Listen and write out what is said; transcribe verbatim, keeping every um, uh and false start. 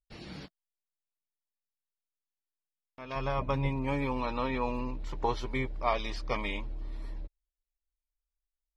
Nalalaban ninyo yung ano, yung supposed to be alis kami.